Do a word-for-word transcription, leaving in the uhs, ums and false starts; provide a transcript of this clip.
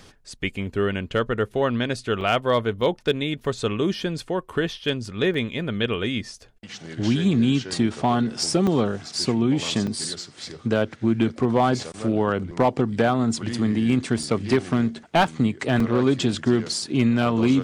Speaking through an interpreter, Foreign Minister Lavrov evoked the need for solutions for Christians living in the Middle East. We need to find similar solutions that would provide for a proper balance between the interests of different ethnic and religious groups in uh, living